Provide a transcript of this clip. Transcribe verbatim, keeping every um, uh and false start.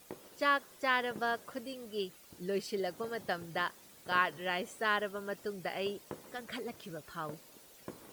ꯆꯥꯛ ꯆꯥꯔꯕ ꯈꯨꯗꯤꯡꯒꯤ ꯂꯣꯏꯁꯤꯜꯂꯛꯄ ꯃꯇꯝꯗ ꯀꯔꯗ ꯔꯥꯏꯁ ꯆꯥꯔꯕ ꯃꯇꯨꯡꯗ ꯑꯩ ꯀꯟꯈꯠꯂꯛꯈꯤꯕ ꯐꯥꯎꯏ꯫